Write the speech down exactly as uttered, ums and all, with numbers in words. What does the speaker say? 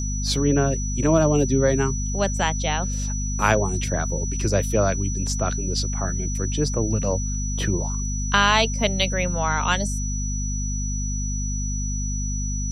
Serena, you know what I want to do right now? What's that, Joe? I want to travel because I feel like we've been stuck in this apartment for just a little too long. I couldn't agree more. Honestly.